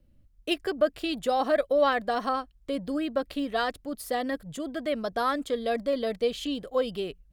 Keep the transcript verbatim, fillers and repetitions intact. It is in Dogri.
इक बक्खी जौहर होआ'रदा हा ते दूई बक्खी राजपूत सैनक जुद्ध दे मदान च लड़दे लड़दे श्हीद होई गे।